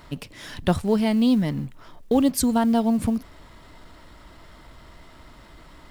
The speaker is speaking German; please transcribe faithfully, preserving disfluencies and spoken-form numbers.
Doch woher nehmen? Ohne Zuwanderung funktioniert